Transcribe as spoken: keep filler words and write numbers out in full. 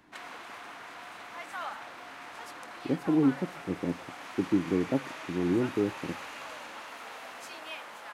Я с тобой не хочу встречаться. Ты сделай так, чтобы мне было хорошо.